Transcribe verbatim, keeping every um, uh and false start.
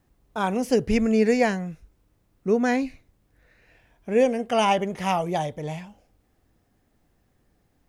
อ่านหนังสือพิมพ์นี้หรือยังรู้ไหมเรื่องนั้นกลายเป็นข่าวใหญ่ไปแล้ว